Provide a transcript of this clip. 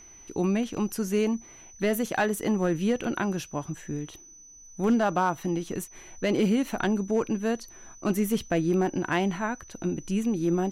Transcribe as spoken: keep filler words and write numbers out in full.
um mich, um zu sehen, wer sich alles involviert und angesprochen fühlt. Wunderbar finde ich es, wenn ihr Hilfe angeboten wird und sie sich bei jemandem einhakt und mit diesem jemand